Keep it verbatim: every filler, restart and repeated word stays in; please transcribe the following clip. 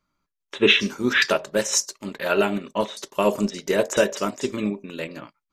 Zwischen Höchstadt West und Erlangen Ost brauchen Sie derzeit zwanzig Minuten länger